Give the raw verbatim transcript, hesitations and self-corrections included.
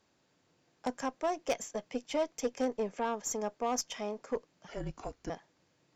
A couple gets A picture taken in front of Singapore's Chinook helicopter.